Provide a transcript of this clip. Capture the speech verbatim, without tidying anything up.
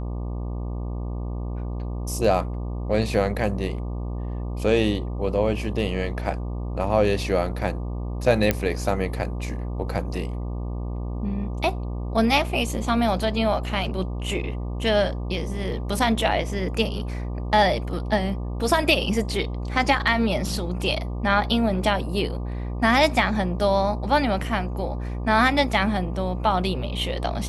是啊，我很喜欢看电影，所以我都会去电影院看，然后也喜欢看在 Netflix 上面看剧或看电影。嗯，哎，我 Netflix 上面我最近有看一部剧，就也是不算剧，也是电影，呃不呃不算电影是剧，它叫《安眠书店》，然后英文叫 You， 然后它就讲很多，我不知道你有没有看过，然后它就讲很多暴力美学的东西。